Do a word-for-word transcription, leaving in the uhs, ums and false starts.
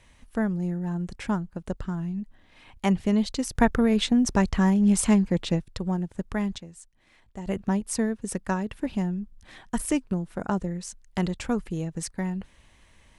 firmly around the trunk of the pine, and finished his preparations by tying his handkerchief to one of the branches, that it might serve as a guide for him, a signal for others, and a trophy of his grandfather.